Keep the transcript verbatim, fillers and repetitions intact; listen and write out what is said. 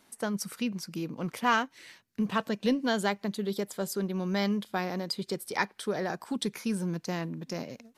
dann zufrieden zu geben. Und klar, Patrick Lindner sagt natürlich jetzt was so in dem Moment, weil er natürlich jetzt die aktuelle akute Krise mit der, mit der